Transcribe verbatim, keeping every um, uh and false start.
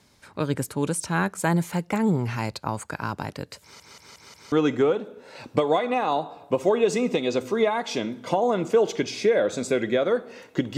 Ulrikes Todestag seine Vergangenheit aufgearbeitet. Really good. But right now, before he does anything, as a free action, Colin and Filch could share, since they're together, could